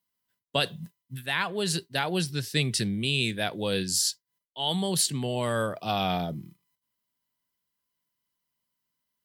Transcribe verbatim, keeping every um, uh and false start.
But that was that was the thing to me that was almost more um,